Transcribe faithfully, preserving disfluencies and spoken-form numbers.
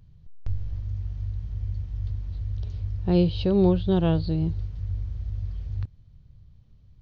а еще можно разве